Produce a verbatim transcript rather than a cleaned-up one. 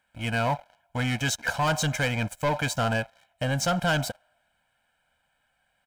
you know, where you're just concentrating and focused on it. And then sometimes